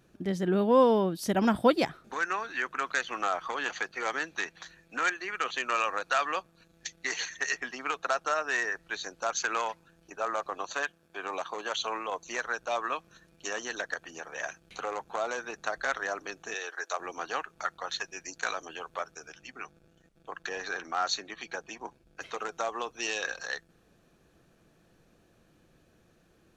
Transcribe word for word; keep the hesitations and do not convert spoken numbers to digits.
desde luego será una joya. Bueno, yo creo que es una joya, efectivamente. No el libro, sino los retablos. El libro trata de presentárselo y darlo a conocer, pero las joyas son los diez retablos que hay en la Capilla Real, entre los cuales destaca realmente el retablo mayor, al cual se dedica la mayor parte del libro, porque es el más significativo. Estos retablos de, eh,